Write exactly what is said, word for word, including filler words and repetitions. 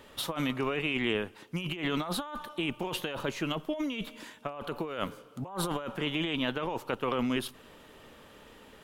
с вами говорили неделю назад, и просто я хочу напомнить такое базовое определение даров, которое мы используем.